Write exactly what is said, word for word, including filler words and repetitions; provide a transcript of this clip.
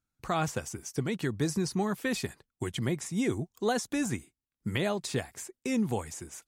Processes to make your business more efficient, which makes you less busy. Mail checks, invoices,